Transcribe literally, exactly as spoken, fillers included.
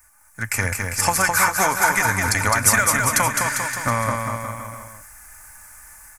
이렇게, 이렇게 서서히 가고 하게 되는 거죠. 이게 완치라고 보통 어,